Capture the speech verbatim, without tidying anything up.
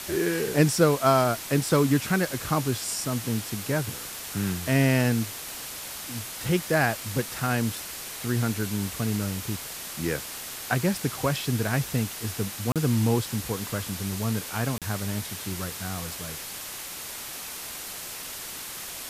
Yeah. And so, uh, and so you're trying to accomplish something together, mm. and take that, but times three hundred twenty million people. Yeah. I guess the question that I think is the one of the most important questions, and the one that I don't have an answer to right now, is like,